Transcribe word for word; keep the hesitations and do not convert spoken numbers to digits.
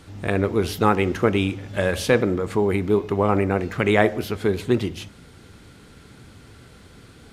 And it was nineteen twenty-seven before he built the winery. nineteen twenty-eight was the first vintage.